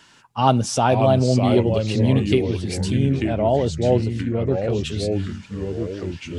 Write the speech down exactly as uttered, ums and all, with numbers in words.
on the sideline, won't be able to communicate with his team at all, as well as a few other coaches.